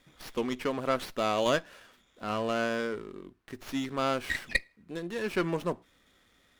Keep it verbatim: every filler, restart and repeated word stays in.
s Tomičom hráš stále, ale keď si ich máš, nie že možno